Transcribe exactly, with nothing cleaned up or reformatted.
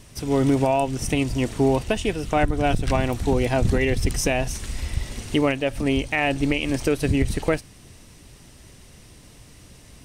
This will remove all of the stains in your pool, especially if it's a fiberglass or vinyl pool. You have greater success. You want to definitely add the maintenance dose of your sequester.